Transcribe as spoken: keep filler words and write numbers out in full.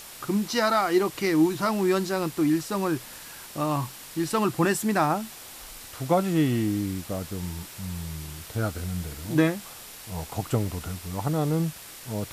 금지하라 이렇게 우상호 위원장은 또 일성을 어, 일성을 보냈습니다. 두 가지가 좀 음, 돼야 되는데요. 네. 어, 걱정도 되고요. 하나는 어,